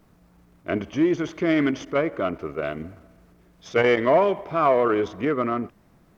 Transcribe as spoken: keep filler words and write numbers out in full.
And Jesus came and spake unto them, saying, All power is given unto